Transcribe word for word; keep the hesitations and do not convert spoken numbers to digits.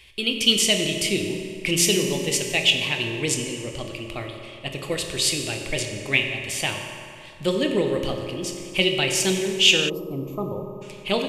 In eighteen seventy-two, considerable disaffection having risen in the Republican Party at the course pursued by President Grant at the South, the liberal Republicans, headed by Sumner, Schurz, and Trumbull, held